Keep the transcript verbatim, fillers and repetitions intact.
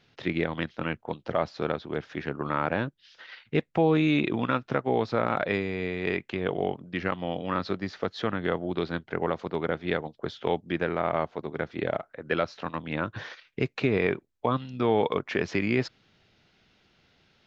che aumentano il contrasto della superficie lunare. E poi un'altra cosa è che ho, diciamo, una soddisfazione che ho avuto sempre con la fotografia, con questo hobby della fotografia e dell'astronomia, è che quando, cioè, se riesco